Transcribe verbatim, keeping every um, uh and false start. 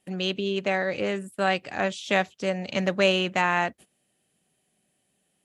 maybe there is like a shift in in the way that